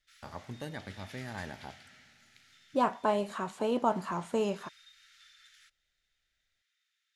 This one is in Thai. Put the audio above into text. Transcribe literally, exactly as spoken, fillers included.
อ๋อครับคุณเติ้ลอยากไปคาเฟ่อะไรเหรอครับอยากไปคาเฟ่บอนคาเฟ่ค่ะ